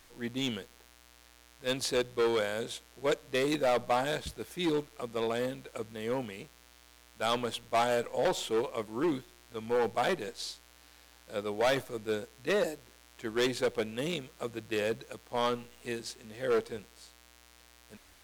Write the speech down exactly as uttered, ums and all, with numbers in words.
redeem it. Then said Boaz, what day thou buyest the field of the land of Naomi, thou must buy it also of Ruth the Moabitess, uh, the wife of the dead, to raise up a name of the dead upon his inheritance.